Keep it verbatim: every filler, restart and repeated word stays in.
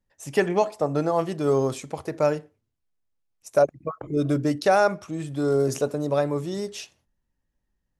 C'est quel joueur qui t'a donné envie de supporter Paris? C'était à l'époque de de Beckham, plus de Zlatan Ibrahimovic.